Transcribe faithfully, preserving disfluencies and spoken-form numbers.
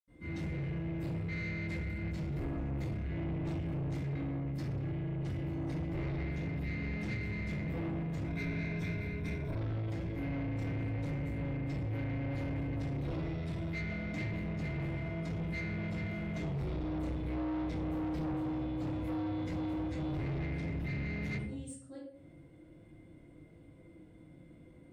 Please click